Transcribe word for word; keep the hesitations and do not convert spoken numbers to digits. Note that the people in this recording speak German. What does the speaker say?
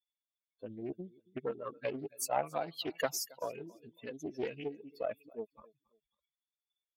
Daneben übernahm Elliott zahlreiche Gastrollen in Fernsehserien und Seifenoper.